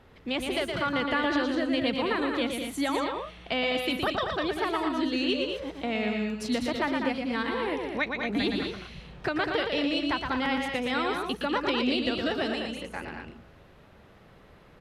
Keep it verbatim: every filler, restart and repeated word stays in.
Merci, Merci de prendre le temps aujourd'hui de venir répondre à nos questions. Euh, c'est pas ton premier salon du livre. Euh, tu l'as fait l'année dernière. Oui, oui, oui. Comment tu as aimé ta première expérience et comment tu as aimé de revenir cette année?